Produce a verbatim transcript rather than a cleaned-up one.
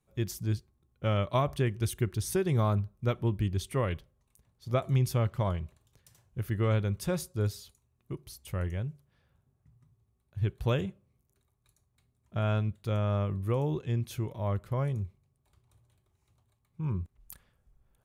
it's the uh, object the script is sitting on that will be destroyed. So that means our coin. If we go ahead and test this, oops, try again. Hit play and uh, roll into our coin. Hmm.